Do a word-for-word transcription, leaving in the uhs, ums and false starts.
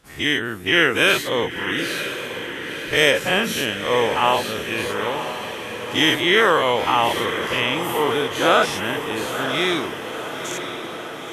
Hear, hear this, O priests. Pay attention, O house of Israel. Give ear, O house of the king, for the judgment is for you.